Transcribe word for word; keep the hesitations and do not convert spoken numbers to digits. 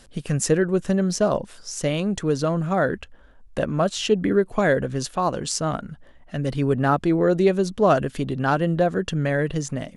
He considered within himself, saying to his own heart, that much should be required of his father's son, and that he would not be worthy of his blood if he did not endeavor to merit his name.